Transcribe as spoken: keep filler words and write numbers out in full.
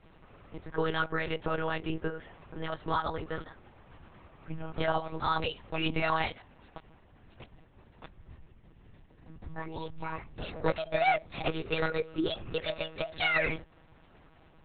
It's a coin-operated photo I D booth. And there was model even. Yo, mommy, what are you doing? Look at that. Have you seen all this D S P that